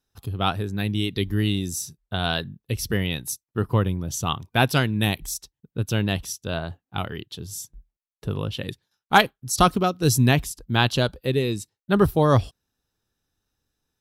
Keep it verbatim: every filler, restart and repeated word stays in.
about his ninety-eight degrees uh, experience recording this song. That's our next. That's our next uh, outreach is to the Lachey's. All right, let's talk about this next matchup. It is number four.